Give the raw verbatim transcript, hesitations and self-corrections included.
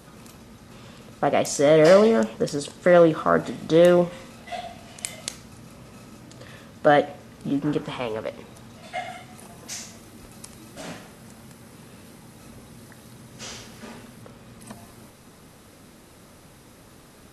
Like I said earlier, this is fairly hard to do, but you can get the hang of it.